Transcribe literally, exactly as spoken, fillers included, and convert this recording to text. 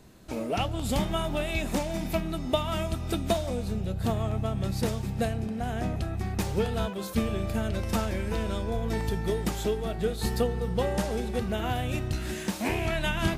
Well, I was on my way home from the bar with the boys in the car by myself that night. Well, I was feeling kind of tired and I wanted to go, so I just told the boys goodnight. When I